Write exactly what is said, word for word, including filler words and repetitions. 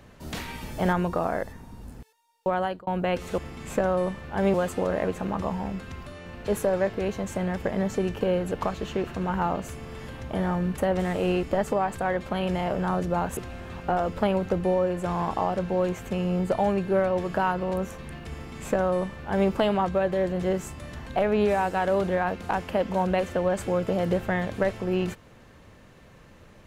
and I'm a guard. Or I like going back to, so I'm in Westward every time I go home. It's a recreation center for inner city kids across the street from my house. And I'm seven or eight. That's where I started playing at when I was about uh, playing with the boys on all the boys teams, the only girl with goggles. So, I mean, playing with my brothers, and just every year I got older, I, I kept going back to the Westward. They had different rec leagues.